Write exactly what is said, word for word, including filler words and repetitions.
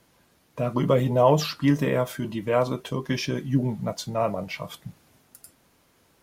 Darüber hinaus spielte er für diverse türkische Jugendnationalmannschaften.